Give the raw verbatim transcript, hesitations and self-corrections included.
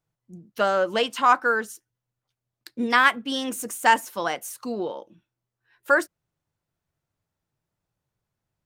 the late talkers not being successful at school. First